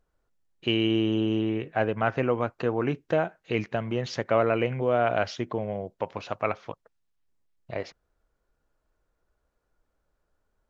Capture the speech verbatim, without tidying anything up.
Y además de los basquetbolistas, él también sacaba la lengua así como para posar para las fotos. Es-